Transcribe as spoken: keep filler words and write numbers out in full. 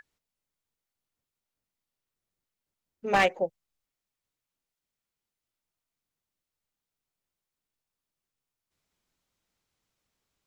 Michael.